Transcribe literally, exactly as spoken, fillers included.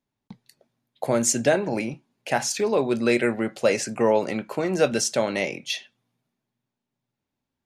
Coincidentally, Castillo would later replace Grohl in Queens of the Stone Age.